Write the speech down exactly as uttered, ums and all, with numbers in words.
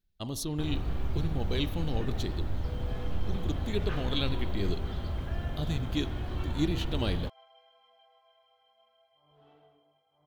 ആമസോണിൽ ഒരു mobile phone order ചെയ്തു. ഒരു വൃത്തികെട്ട മോഡലാണ് കിട്ടിയത്. അതെനിക്ക് തീരെ ഇഷ്ടമായില്ല.